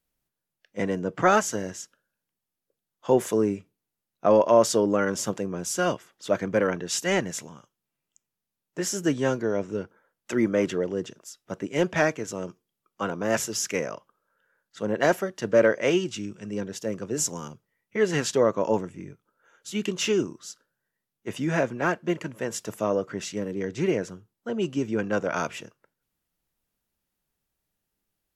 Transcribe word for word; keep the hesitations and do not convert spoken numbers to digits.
And in the process, hopefully, I will also learn something myself so I can better understand Islam. This is the younger of the three major religions, but the impact is on, on a massive scale. So in an effort to better aid you in the understanding of Islam, here's a historical overview, so you can choose. If you have not been convinced to follow Christianity or Judaism, let me give you another option.